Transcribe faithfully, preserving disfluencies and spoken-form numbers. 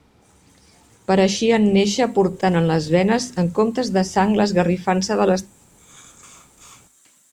Pareixien néixer portant en les venes, en comptes de sang, l'esgarrifança de les...